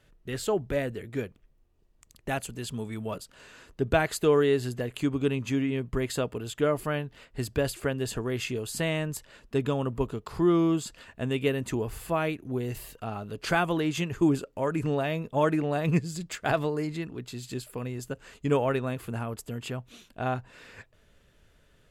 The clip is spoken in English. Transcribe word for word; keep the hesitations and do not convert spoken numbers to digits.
They're so bad, they're good. That's what this movie was. The backstory is, is that Cuba Gooding Junior breaks up with his girlfriend. His best friend is Horatio Sands. They're going to book a cruise, and they get into a fight with uh, the travel agent, who is Artie Lang. Artie Lang is the travel agent, which is just funny as stuff. You know Artie Lang from the Howard Stern Show. Uh,